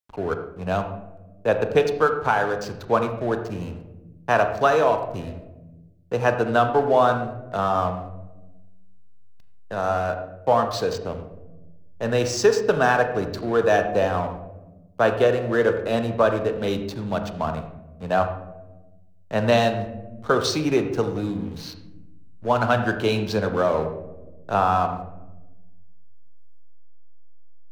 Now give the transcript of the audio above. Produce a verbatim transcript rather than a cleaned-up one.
court, you know, that the Pittsburgh Pirates in twenty fourteen had a playoff team. They had the number one um, uh, farm system, and they systematically tore that down by getting rid of anybody that made too much money, you know, and then proceeded to lose one hundred games in a row. Um,